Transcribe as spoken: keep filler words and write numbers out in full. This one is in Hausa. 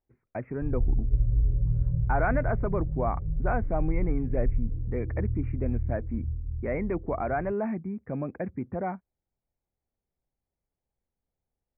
ashirin da hudu. A ranar Asabar kuwa za a samu yanayin zafi daga ƙarfe shida na safe, yayin da kuwa a ranar Lahadi kamar ƙarfe tara